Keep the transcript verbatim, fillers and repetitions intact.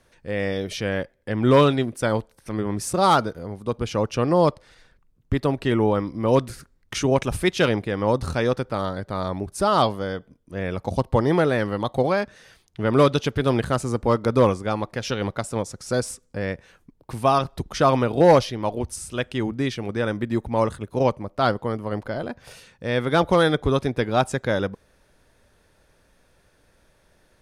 שהן לא נמצאות תמיד במשרד, הן עובדות בשעות שונות, פתאום כאילו הן מאוד קשורות לפיצ'רים, כי הן מאוד חיות את המוצר, ולקוחות פונים אליהם ומה קורה, והן לא יודעות שפתאום נכנס איזה פרויקט גדול, אז גם הקשר עם ה-Customer Success כבר תוקשר מראש עם ערוץ Slack יהודי, שמודיע להם בדיוק מה הולך לקרות, מתי וכל מיני דברים כאלה, וגם כל מיני נקודות אינטגרציה כאלה.